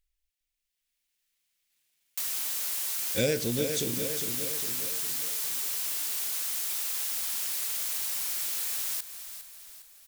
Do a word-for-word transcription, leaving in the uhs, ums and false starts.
Evet, o da evet, çok. O da çok.